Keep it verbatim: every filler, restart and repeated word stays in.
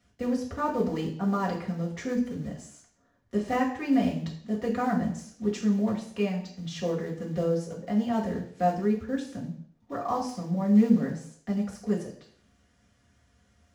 There was probably a modicum of truth in this. The fact remained that the garments, which were more scant and shorter than those of any other feathery person, were also more numerous and exquisite.